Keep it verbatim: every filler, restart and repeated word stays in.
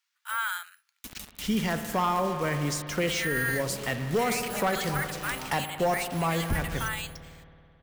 Um... He had found where his treasure was and was frightened at what might happen.